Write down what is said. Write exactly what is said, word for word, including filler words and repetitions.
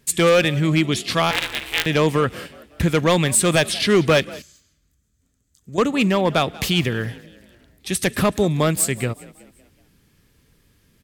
stood and who he was tried and handed over to the Romans. So that's true, but what do we know about Peter just a couple months ago?